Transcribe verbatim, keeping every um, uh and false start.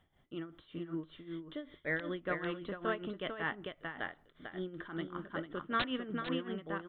you know, to, you know, to just barely going, just so I can get that, get that, that steam coming off of it. So it's not even boiling at that